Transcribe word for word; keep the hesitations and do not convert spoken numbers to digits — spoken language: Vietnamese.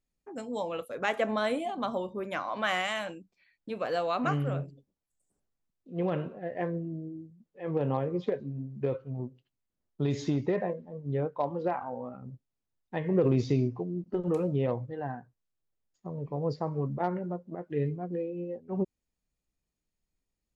Tháng một là phải ba trăm mấy á, mà hồi hồi nhỏ mà như vậy là quá mắc rồi. Ừ. Nhưng mà em em vừa nói cái chuyện được lì xì Tết, anh anh nhớ có một dạo ờ, anh cũng được lì xì cũng tương đối là nhiều, thế là xong rồi có một xong một bác nữa, bác bác đến bác ấy lúc